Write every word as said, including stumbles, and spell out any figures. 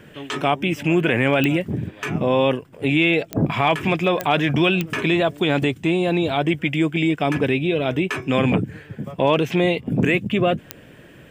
काफ़ी स्मूथ रहने वाली है। और ये हाफ मतलब आधी डुअल क्लेज आपको यहाँ देखते हैं, यानी आधी पीटीओ के लिए काम करेगी और आधी नॉर्मल। और इसमें ब्रेक की बात